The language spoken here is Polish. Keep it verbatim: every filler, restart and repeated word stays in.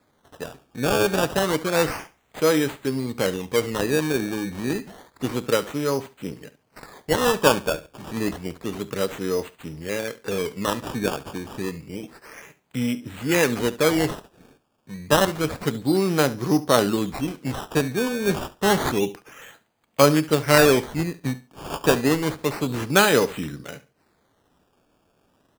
No ale wracamy teraz, co jest w tym imperium. Poznajemy ludzi, którzy pracują w kinie. Ja mam kontakt z ludźmi, którzy pracują w kinie, mam przyjaciół wśród nich i wiem, że to jest bardzo szczególna grupa ludzi i w szczególny sposób oni kochają film i w szczególny sposób znają filmy.